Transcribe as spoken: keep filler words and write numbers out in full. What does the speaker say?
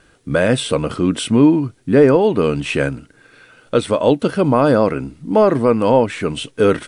Mes aan een goed smoe, jij al doen sjen. As we altige mij aren, maar van oceans earth